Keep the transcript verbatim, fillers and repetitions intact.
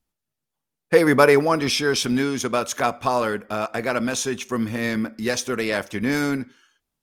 Hey, everybody. I wanted to share some news about Scott Pollard. Uh, I got a message from him yesterday afternoon.